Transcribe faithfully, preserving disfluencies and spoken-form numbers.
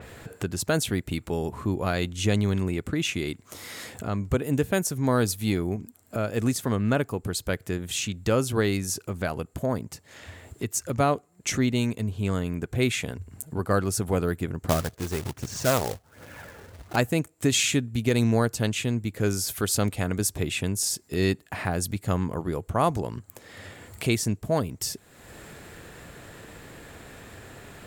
the dispensary people who I genuinely appreciate. Um, but in defense of Mara's view, uh, at least from a medical perspective, she does raise a valid point. It's about treating and healing the patient, regardless of whether a given product is able to sell. I think this should be getting more attention because for some cannabis patients, it has become a real problem. Case in point,